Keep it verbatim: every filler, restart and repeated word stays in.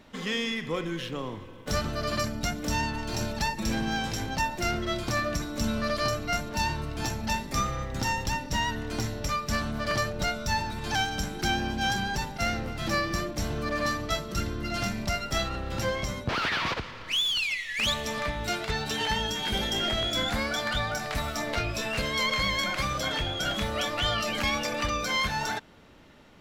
Ayez bonnes gens.